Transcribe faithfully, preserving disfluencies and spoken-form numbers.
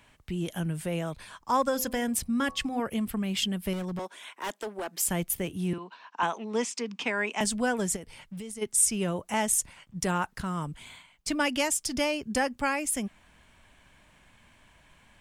be unveiled. All those events, much more information available at the websites that you uh, listed, Carrie, as well as at visit cos dot com. To my guest today, Doug Price. And